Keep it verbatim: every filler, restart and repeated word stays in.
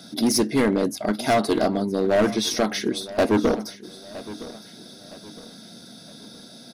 Giza pyramids are counted among the largest structures ever built.